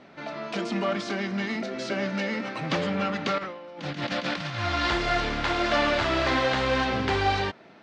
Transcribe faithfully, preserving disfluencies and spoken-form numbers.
Can somebody save me, save me? I'm losing every battle.